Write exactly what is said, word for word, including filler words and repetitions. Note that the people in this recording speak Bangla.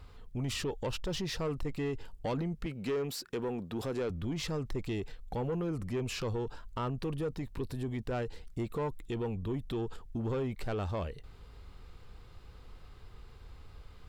উনিশশো অষ্টাশি সাল থেকে অলিম্পিক গেমস এবং দুই হাজার দুই সাল থেকে কমনওয়েলথ গেমস সহ আন্তর্জাতিক প্রতিযোগিতায় একক এবং দ্বৈত উভয়ই খেলা হয়।